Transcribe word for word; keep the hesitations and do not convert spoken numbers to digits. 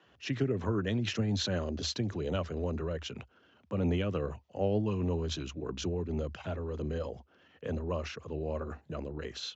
She could have heard any strange sound distinctly enough in one direction, but in the other, all low noises were absorbed in the patter of the mill and the rush of the water down the race.